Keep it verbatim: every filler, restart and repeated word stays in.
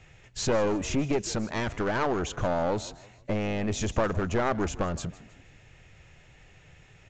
So she gets some after-hours calls, and it's just part of her job responsibility.